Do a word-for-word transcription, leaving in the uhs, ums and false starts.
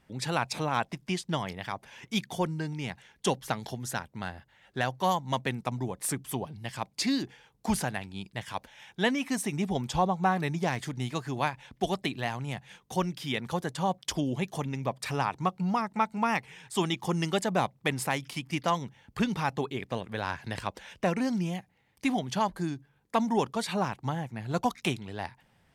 ฉลาดฉลาดติดๆหน่อยนะครับอีกคนนึงเนี่ยจบสังคมศาสตร์มาแล้วก็มาเป็นตำรวจสืบสวนนะครับชื่อคุซานางินะครับและนี่คือสิ่งที่ผมชอบมากๆในนิยายชุดนี้ก็คือว่าปกติแล้วเนี่ยคนเขียนเขาจะชอบชูให้คนนึงแบบฉลาดมากๆมากๆส่วนอีกคนนึงก็จะแบบเป็นไซด์คิกที่ต้องพึ่งพาตัวเอกตลอดเวลานะครับแต่เรื่องนี้ที่ผมชอบคือตำรวจก็ฉลาดมากนะแล้วก็เก่งเลยแหละ